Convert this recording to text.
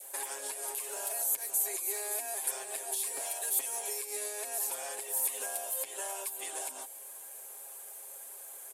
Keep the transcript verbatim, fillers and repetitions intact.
Sexy, yeah. Goddamn, she need to feel me, yeah. Feel her, feel her, feel her.